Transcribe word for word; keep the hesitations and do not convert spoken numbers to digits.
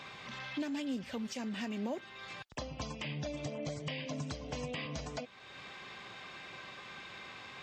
năm hai nghìn không trăm hai mươi mốt.